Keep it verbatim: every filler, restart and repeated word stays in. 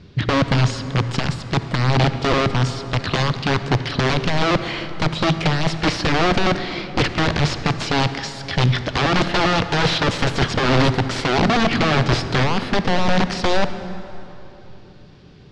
Ich will das Prozessbeteiligte, das beklagt wird, die Klägerei dorthin gereist bis London. Ich bin als Bezirksgericht angefangen, erst als dass ich es mal wieder gesehen habe. Ich habe das Dorf wieder gesehen.